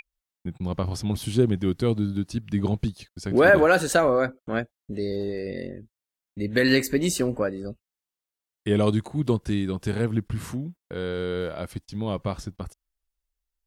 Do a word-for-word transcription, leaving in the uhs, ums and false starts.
n'étendra pas forcément le sujet, mais des hauteurs de, de type des grands pics. C'est ça que ouais, voilà, c'est ça, ouais, ouais, ouais. Des, des belles expéditions, quoi, disons. Et alors, du coup, dans tes, dans tes rêves les plus fous, euh, effectivement, à part cette partie